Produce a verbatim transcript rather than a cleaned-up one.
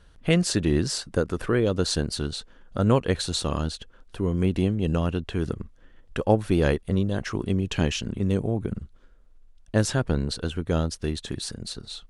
Hence it is that the three other senses are not exercised through a medium united to them, to obviate any natural immutation in their organ, as happens as regards these two senses.